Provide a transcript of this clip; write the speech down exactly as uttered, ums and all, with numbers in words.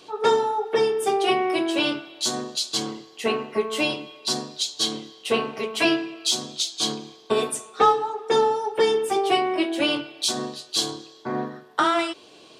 Oh, it's a trick or treat, trick or treat, trick or treat. It's Halloween, it's a trick or treat. I